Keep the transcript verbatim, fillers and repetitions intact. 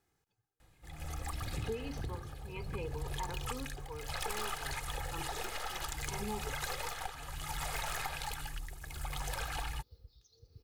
Please book me a table at a food court Saturday from six to ten.